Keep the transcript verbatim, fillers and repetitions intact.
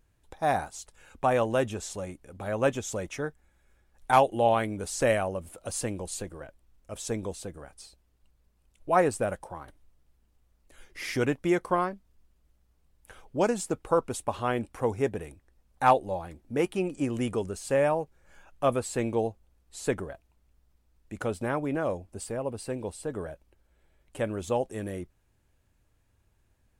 passed by a legislate by a legislature outlawing the sale of a single cigarette, of single cigarettes. Why is that a crime? Should it be a crime? What is the purpose behind prohibiting, outlawing, making illegal the sale of a single cigarette? Because now we know the sale of a single cigarette can result in a